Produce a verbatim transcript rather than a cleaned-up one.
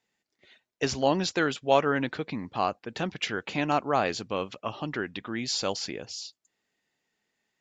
As long as there is water in a cooking pot, the temperature cannot rise above a hundred degrees Celsius.